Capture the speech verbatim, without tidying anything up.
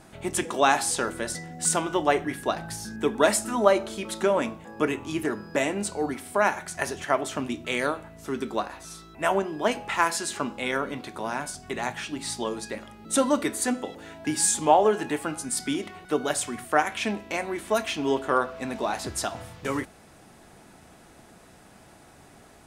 hits a glass surface, some of the light reflects. The rest of the light keeps going, but it either bends or refracts as it travels from the air through the glass. Now when light passes from air into glass, it actually slows down. So look, it's simple. The smaller the difference in speed, the less refraction and reflection will occur in the glass itself. No re